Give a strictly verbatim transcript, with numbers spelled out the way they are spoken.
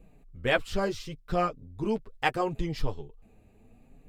ব্যবসায় শিক্ষা group accounting সহ